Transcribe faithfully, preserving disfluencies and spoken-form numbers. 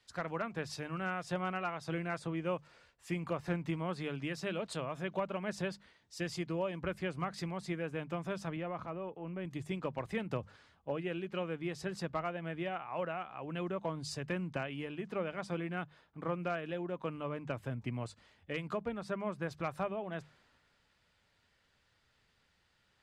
Carburantes. En una semana la gasolina ha subido cinco céntimos y el diésel ocho. Hace cuatro meses se situó en precios máximos y desde entonces había bajado un veinticinco por ciento. Hoy el litro de diésel se paga de media ahora a un euro con setenta y el litro de gasolina ronda el euro con noventa céntimos. En COPE nos hemos desplazado a una